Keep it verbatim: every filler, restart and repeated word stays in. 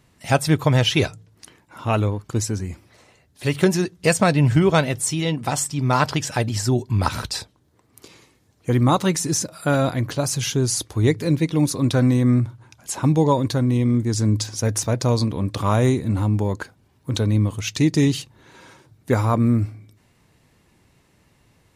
Herzlich willkommen, Herr Scheer. Hallo, grüße Sie. Vielleicht können Sie erstmal den Hörern erzählen, was die Matrix eigentlich so macht. Ja, die Matrix ist äh, ein klassisches Projektentwicklungsunternehmen als Hamburger Unternehmen. Wir sind seit zweitausenddrei in Hamburg unternehmerisch tätig. Wir haben